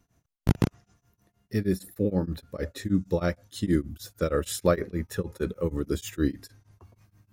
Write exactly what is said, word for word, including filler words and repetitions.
It is formed by two black cubes that are slightly tilted over the street.